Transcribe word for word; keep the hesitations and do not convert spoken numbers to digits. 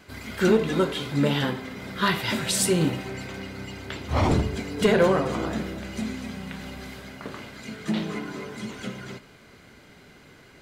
good-looking man I've ever seen. Dead or alive.